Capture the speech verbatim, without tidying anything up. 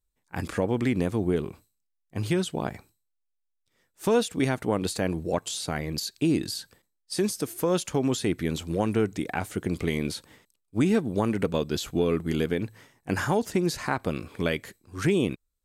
and probably never will. And here's why. First, we have to understand what science is. Since the first Homo sapiens wandered the African plains, we have wondered about this world we live in and how things happen, like rain,